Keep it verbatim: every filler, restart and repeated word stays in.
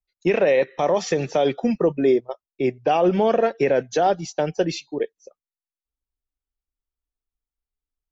Il re parò senza alcun problema e Dalmor era già a distanza di sicurezza.